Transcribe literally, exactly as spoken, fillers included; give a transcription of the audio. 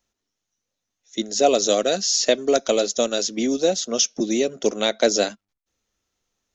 Fins aleshores sembla que les dones viudes no es podien tornar a casar.